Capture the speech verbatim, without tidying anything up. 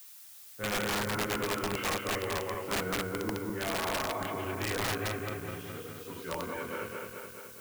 Unga, sociala medier.